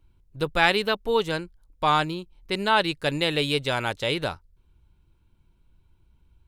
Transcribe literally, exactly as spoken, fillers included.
दपैह्‌री दा भोजन, पानी ते न्हारी कन्नै लेइयै जाना चाहिदा।